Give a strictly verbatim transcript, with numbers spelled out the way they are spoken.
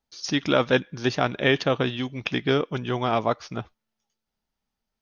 Ziegler wenden sich an ältere Jugendliche und junge Erwachsene.